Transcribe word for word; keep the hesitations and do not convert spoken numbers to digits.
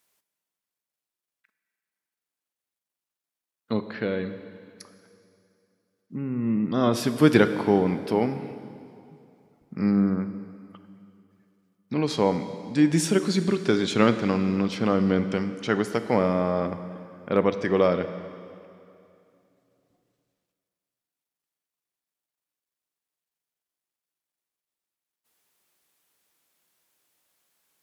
Ok. Mm, ah, se vuoi ti racconto. Mm, non lo so, di, di storie così brutte sinceramente non, non ce n'ho in mente. Cioè questa qua era particolare.